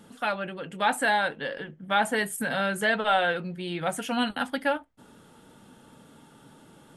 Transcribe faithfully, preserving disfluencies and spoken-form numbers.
Frage, aber du, du warst ja, äh, warst ja jetzt äh, selber irgendwie, warst du schon mal in Afrika?